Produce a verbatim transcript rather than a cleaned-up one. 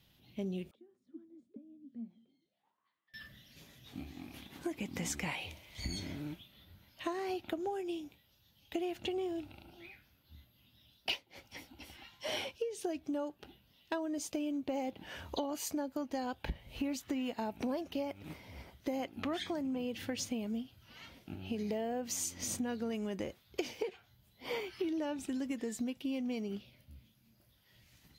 and you just want to stay in bed. Look at this guy. Hi, good morning. Good afternoon. He's like, nope, I want to stay in bed, all snuggled up. Here's the uh, blanket that Brooklyn made for Sammy. He loves snuggling with it. He loves it. Look at this, Mickey and Minnie.